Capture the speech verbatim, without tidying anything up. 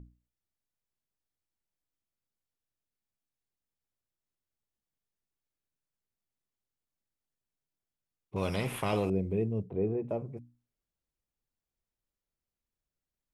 Pô, nem falo, eu lembrei no trailer e tava.